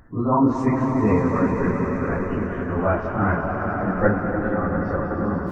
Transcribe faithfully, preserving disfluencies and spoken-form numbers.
It was on the sixth day of our trip that I came for the last time, and President found myself alone.